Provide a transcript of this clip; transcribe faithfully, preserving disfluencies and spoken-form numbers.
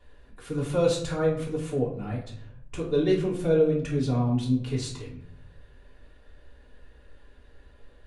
for the first time for the fortnight, took the little fellow into his arms and kissed him.